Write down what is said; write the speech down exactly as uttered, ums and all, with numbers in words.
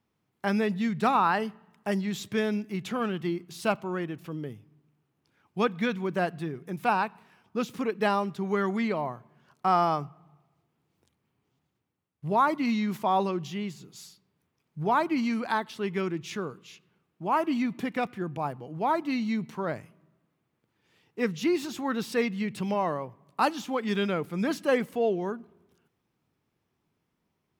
and then you die and you spend eternity separated from me. What good would that do? In fact, let's put it down to where we are. Uh, why do you follow Jesus? Why do you actually go to church? Why do you pick up your Bible? Why do you pray? If Jesus were to say to you tomorrow, I just want you to know, from this day forward,